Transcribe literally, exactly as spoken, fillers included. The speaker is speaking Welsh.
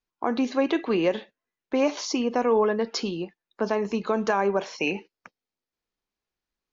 Ond i ddweud y gwir, beth sydd ar ôl yn y tŷ byddai'n ddigon da i werthu.